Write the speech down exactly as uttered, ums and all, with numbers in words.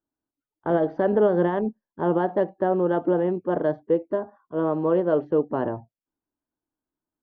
Alexandre el Gran el va tractar honorablement per respecte a la memòria del seu pare.